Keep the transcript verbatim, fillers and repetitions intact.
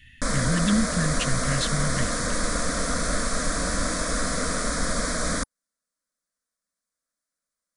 I heard them approach and pass my band.